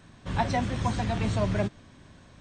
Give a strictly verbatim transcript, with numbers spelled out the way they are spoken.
At syempre po sa gabi sobrang